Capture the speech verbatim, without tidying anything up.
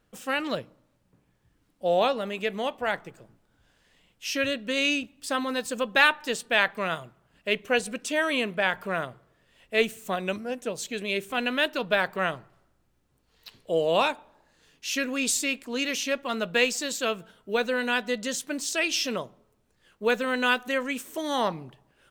friendly? Or, let me get more practical. Should it be someone that's of a Baptist background, a Presbyterian background, a fundamental, excuse me, a fundamental background? Or should we seek leadership on the basis of whether or not they're dispensational, whether or not they're reformed,